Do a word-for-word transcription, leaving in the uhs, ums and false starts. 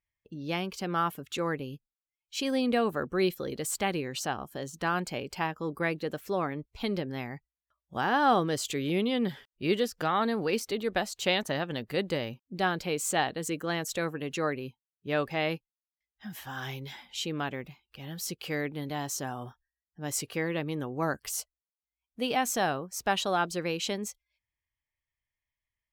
yanked him off of Geordie. She leaned over briefly to steady herself as Dante tackled Greg to the floor and pinned him there. "Wow, Mister Union, you just gone and wasted your best chance at having a good day," Dante said as he glanced over to Geordie. "You okay?" "I'm fine," she muttered. "Get him secured into S O. And by secured, I mean the works." The S O, Special Observations,